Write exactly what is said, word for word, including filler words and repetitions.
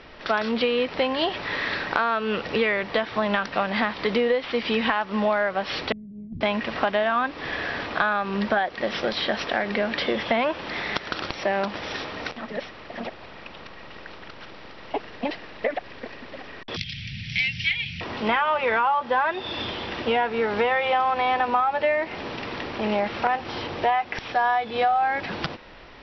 spongy thingy. Um, you're definitely not going to have to do this if you have more of a sturdy thing to put it on. Um, but this was just our go-to thing. So, I'll do this. Okay, and there we go. Okay. Now you're all done. You have your very own anemometer in your front, back, side yard.